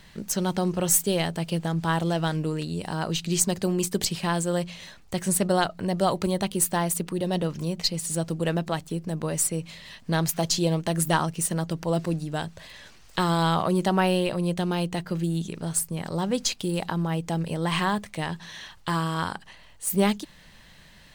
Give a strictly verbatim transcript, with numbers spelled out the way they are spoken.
co na tom prostě je, tak je tam pár levandulí a už když jsme k tomu místu přicházeli, tak jsem se byla, nebyla úplně tak jistá, jestli půjdeme dovnitř, jestli za to budeme platit, nebo jestli nám stačí jenom tak z dálky se na to pole podívat. A oni tam mají, oni tam mají takový vlastně lavičky a mají tam i lehátka a z nějaký